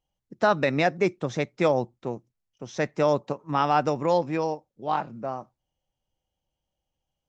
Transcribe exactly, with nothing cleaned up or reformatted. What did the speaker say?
detto, vabbè, mi ha detto sette otto, sono sette otto, ma vado proprio, guarda,